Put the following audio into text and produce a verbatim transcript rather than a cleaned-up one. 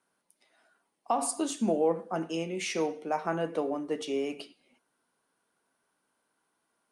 Oscailt mór an aonú seomp le hAnna Domhán de déag.